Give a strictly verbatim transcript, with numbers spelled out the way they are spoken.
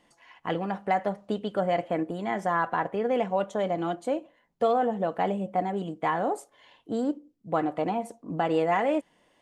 Algunos platos típicos de Argentina, ya a partir de las ocho de la noche, todos los locales están habilitados y bueno, tenés variedades